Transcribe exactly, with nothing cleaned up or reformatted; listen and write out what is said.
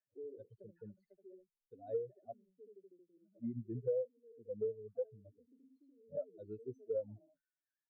drei ab jeden Winter über mehrere Wochen machen. Ja, also es ist, ähm,